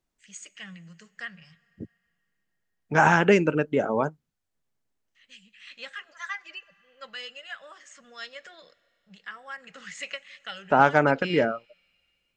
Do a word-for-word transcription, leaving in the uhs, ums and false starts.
fisik yang dibutuhkan ya. Nggak ada internet di awan. Ya kan kita kan jadi ngebayanginnya oh semuanya tuh di awan gitu, masih kan kalau seakan-akan di awan.